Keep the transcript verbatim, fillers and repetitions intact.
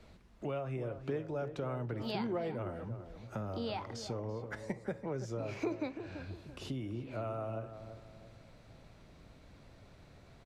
Well, he had a big left arm, but he yeah. threw right arm. Uh, yeah. So that was uh, key. Uh,